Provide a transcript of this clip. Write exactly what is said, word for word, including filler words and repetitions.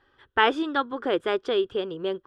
百姓都不可以在这一天里面